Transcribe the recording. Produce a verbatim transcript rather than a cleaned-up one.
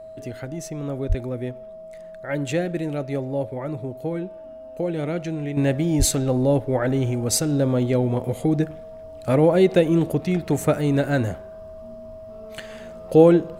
Эти хадисы именно в этой главе. عن جابر رضي الله عنه قال قال رجل للنبي صلى الله عليه وسلم يوم أحد أرأيت إن قتلت فأين أنا؟ قال